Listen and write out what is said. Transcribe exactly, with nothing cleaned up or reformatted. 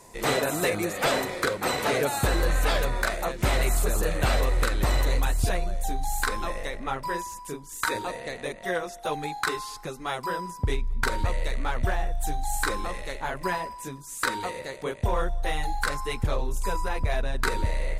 Yeah, the ladies don't feel me. Yeah, the fellas in the back. Okay, they twisting up a feeling. My chain too silly. Okay, my wrist too silly. Okay, the girls throw me fish cause my rims big willy. Okay, my ride too silly. Okay, I ride too silly. Okay, with poor fantastic hoes cause I got a dilly.